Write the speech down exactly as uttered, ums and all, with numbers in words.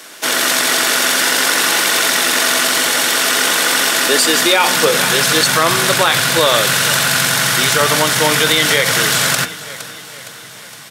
This is the output. This is from the black plug. These are the ones going to the injectors.